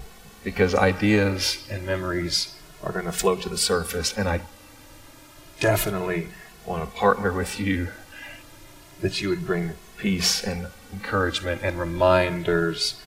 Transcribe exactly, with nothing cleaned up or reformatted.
because ideas and memories are going to float to the surface, and I definitely want to partner with you that you would bring peace and encouragement and reminders